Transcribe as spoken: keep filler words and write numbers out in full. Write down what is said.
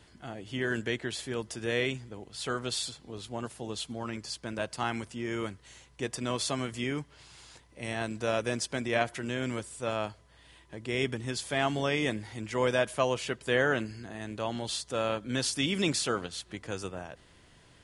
uh, here in Bakersfield today. The service was wonderful this morning to spend that time with you and get to know some of you, and uh, then spend the afternoon with uh, Gabe and his family and enjoy that fellowship there, and, and almost uh, miss the evening service because of that.